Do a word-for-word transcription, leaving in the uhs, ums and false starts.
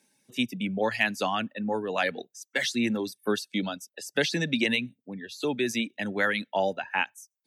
to be more hands-on and more reliable, especially in those first few months, especially in the beginning when you're so busy and wearing all the hats.